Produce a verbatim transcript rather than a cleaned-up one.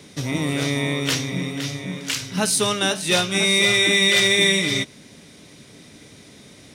حسنت جمیع